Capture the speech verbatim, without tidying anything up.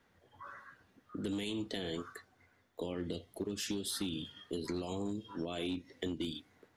The main tank, called the Kuroshio-C, is long, wide and deep.